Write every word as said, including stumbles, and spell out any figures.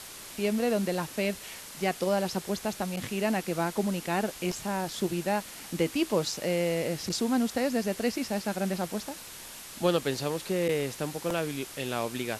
donde la Fed, ya todas las apuestas también giran a que va a comunicar esa subida de tipos. Eh, ¿Se suman ustedes desde Tresis a esas grandes apuestas? Bueno, pensamos que está un poco en la, en la obligación